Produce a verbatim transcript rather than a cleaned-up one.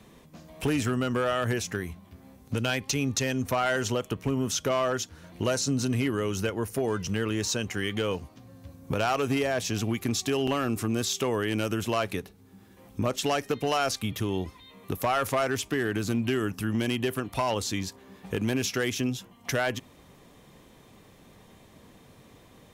Please remember our history. The nineteen ten fires left a plume of scars, lessons, and heroes that were forged nearly a century ago. But out of the ashes, we can still learn from this story and others like it. Much like the Pulaski tool, the firefighter spirit has endured through many different policies, administrations, tragedies,